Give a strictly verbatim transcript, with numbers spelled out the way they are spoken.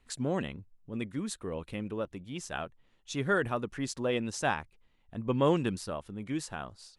Next morning, when the goose girl came to let the geese out, she heard how the priest lay in the sack, and bemoaned himself in the goose house.